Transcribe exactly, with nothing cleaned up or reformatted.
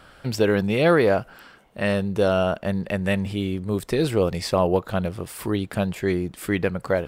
that are in the area, and uh, and and then he moved to Israel and he saw what kind of a free country, free democratic